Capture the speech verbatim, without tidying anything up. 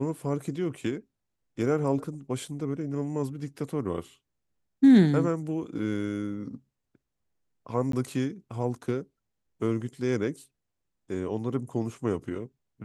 Sonra fark ediyor ki yerel halkın başında böyle inanılmaz bir diktatör var. Hmm. Hemen bu e, handaki halkı örgütleyerek e, onlara bir konuşma yapıyor.